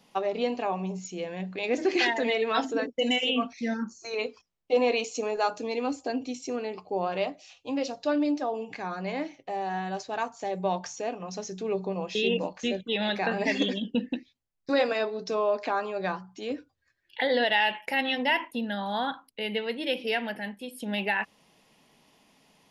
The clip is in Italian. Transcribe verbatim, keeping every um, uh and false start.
Vabbè, rientravamo insieme, quindi questo Ok, gatto mi è rimasto tantissimo, tenerissimo. sì, tenerissimo, esatto, mi è rimasto tantissimo nel cuore. Invece attualmente ho un cane, eh, la sua razza è Boxer, non so se tu lo conosci, Sì, sì, Boxer sì, come molto cane. carini. Tu hai mai avuto cani o gatti? Allora, cani o gatti no, e devo dire che io amo tantissimo i gatti.